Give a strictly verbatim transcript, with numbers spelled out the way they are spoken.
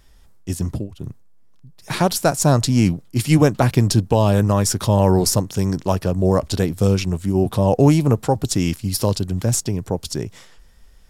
is important. How does that sound to you? If you went back in to buy a nicer car or something like a more up-to-date version of your car, or even a property, if you started investing in property,